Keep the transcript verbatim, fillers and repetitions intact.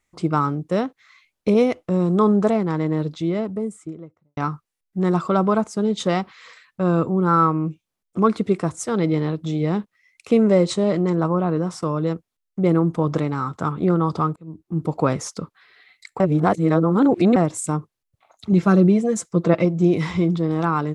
motivante e eh, non drena le energie, bensì le crea. Nella collaborazione c'è eh, una moltiplicazione di energie che invece nel lavorare da sole viene un po' drenata. Io noto anche un po' questo. La vita la domanda inversa di fare business potre- e di in generale